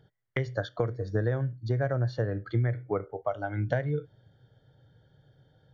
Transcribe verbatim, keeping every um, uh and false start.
Estas Cortes de León llegaron a ser el primer cuerpo parlamentario